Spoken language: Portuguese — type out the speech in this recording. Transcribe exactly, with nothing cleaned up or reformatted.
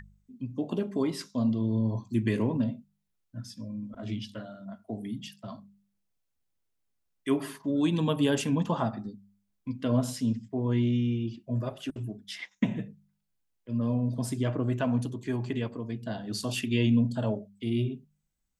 Um pouco depois, quando liberou, né, assim, a gente da Covid e tal, eu fui numa viagem muito rápida. Então, assim, foi um vapt-vupt. Eu não consegui aproveitar muito do que eu queria aproveitar. Eu só cheguei aí num karaokê,